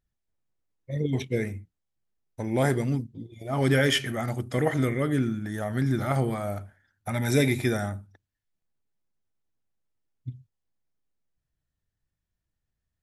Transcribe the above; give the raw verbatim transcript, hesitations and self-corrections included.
قهوة وشاي. والله بموت. القهوة دي عشق بقى، أنا كنت أروح للراجل يعمل لي القهوة على مزاجي كده يعني.